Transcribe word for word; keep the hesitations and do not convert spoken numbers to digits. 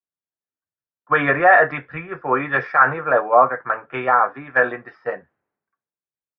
Gweiriau ydy prif fwyd y siani flewog ac mae'n gaeafu fel lindysyn.